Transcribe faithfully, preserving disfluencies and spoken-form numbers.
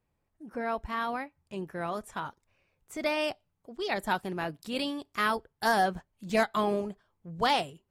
Girl power and girl talk. Today, we are talking about getting out of your own way.